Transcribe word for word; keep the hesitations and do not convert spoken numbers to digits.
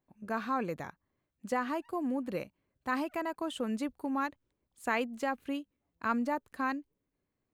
ᱜᱟᱦᱟᱣ ᱞᱮᱫᱟ, ᱡᱟᱦᱟᱸᱭ ᱠᱚ ᱢᱩᱫᱽᱨᱮ ᱛᱟᱦᱮᱸ ᱠᱟᱱᱟ ᱠᱚ ᱥᱚᱧᱡᱤᱵ ᱠᱩᱢᱟᱨ, ᱥᱟᱭᱤᱫ ᱡᱟᱯᱷᱨᱤ, ᱟᱢᱡᱟᱫ ᱠᱷᱟᱱ,